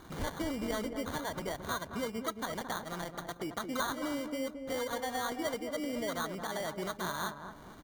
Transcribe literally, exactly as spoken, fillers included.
ถ้าขึ้นเดียวนี่คือขนาดจะเกิดห้ากับเดียวนี่ก็ใส่หน้ากากอนามัยปกติตั้งที่ล้างมือคือเจลแอลกอฮอล์เยอะเลยที่ก็มีหมดอ่ะมีอะไรอ่ะคือนักหนา